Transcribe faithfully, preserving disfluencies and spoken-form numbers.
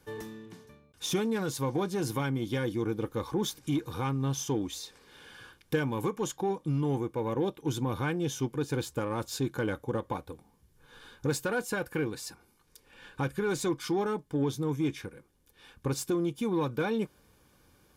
Сёння на Свабодзе з вами я, Юрый Дракахруст і Ганна Соусь. Тэма выпуску – новы паварот у змаганні супраць рэстарацыі каля курапатаў. Рэстарацыя адкрылася. Адкрылася учора позна ўвечары. Прадстаўнікі ўладальнік